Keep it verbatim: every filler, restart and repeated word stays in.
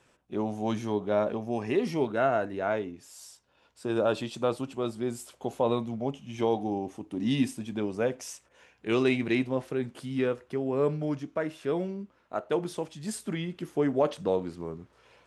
Eu vou jogar, eu vou rejogar, aliás. Cê- A gente nas últimas vezes ficou falando um monte de jogo futurista, de Deus Ex. Eu lembrei de uma franquia que eu amo de paixão até a Ubisoft destruir, que foi Watch Dogs, mano.